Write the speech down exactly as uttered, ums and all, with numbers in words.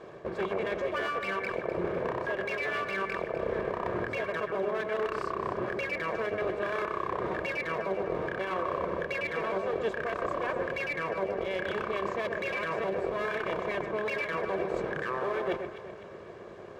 So you can actually get the set of set a couple more notes, turn those on. Now you can also just press a step and you can set the accent slide and transpose or the